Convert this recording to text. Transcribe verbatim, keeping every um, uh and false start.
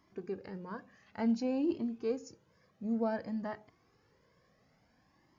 to give M R, and J E E in case you are in the